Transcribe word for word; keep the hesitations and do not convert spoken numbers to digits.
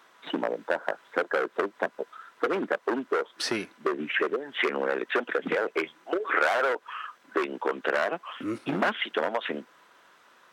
ventaja, cerca de treinta, treinta puntos sí. de diferencia en una elección presidencial. Es muy raro de encontrar, uh-huh. y más si tomamos en